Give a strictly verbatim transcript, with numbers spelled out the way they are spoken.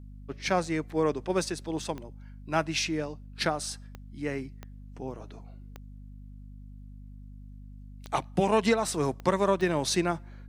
čas jej pôrodu. Povedzte spolu so mnou. Nadišiel čas jej pôrodu. A porodila svojho prvorodeného syna